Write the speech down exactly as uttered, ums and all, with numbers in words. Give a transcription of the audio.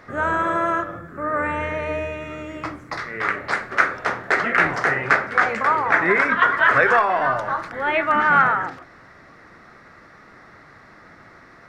The Braves. You can sing. Play ball. See? Play ball. Play ball.